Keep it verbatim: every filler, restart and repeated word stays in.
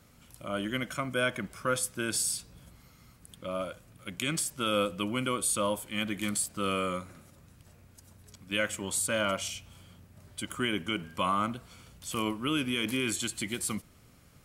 Uh, you're going to come back and press this uh, against the, the window itself and against the, the actual sash to create a good bond. So really the idea is just to get some